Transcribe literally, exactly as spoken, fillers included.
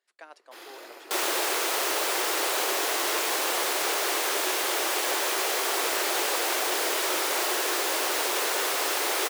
advocatenkantoor. En dat was...